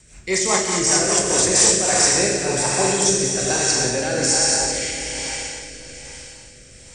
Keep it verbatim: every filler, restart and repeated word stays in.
Eso agilizará los procesos para acceder a los apoyos estatales y federales.